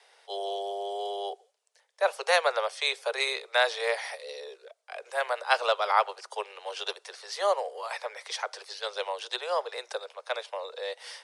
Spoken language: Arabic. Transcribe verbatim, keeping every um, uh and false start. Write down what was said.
وتعرفوا دائما لما في فريق ناجح دائما اغلب العابه بتكون موجوده بالتلفزيون، واحنا بنحكيش على التلفزيون زي ما موجود اليوم، الانترنت ما كانش